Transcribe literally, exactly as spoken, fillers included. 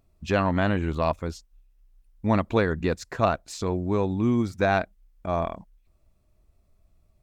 general manager's office when a player gets cut. So we'll lose that uh,